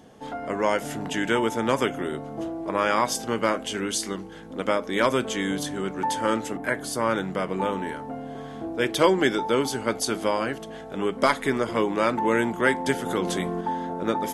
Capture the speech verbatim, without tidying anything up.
arrived from Judah with another group, and I asked them about Jerusalem and about the other Jews who had returned from exile in Babylonia. They told me that those who had survived and were back in the homeland were in great difficulty, and that the